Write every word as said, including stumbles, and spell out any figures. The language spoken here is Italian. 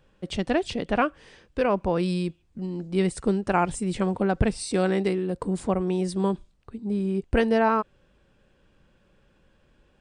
eccetera eccetera, però poi mh, deve scontrarsi, diciamo, con la pressione del conformismo, quindi prenderà